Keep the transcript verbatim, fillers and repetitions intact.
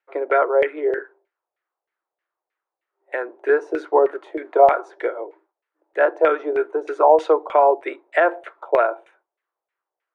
talking about right here. And this is where the two dots go. That tells you that this is also called the F clef.